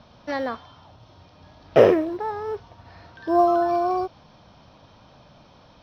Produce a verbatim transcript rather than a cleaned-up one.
No, no. Whoa.